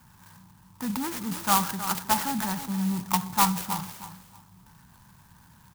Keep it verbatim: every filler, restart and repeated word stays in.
The dish is served with a special dressing made of plum sauce.